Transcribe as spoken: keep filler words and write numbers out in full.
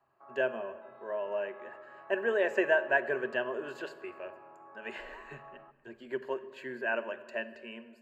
demo were all like, and really I say that that good of a demo, it was just FIFA. I mean, like you could pl- choose out of like ten teams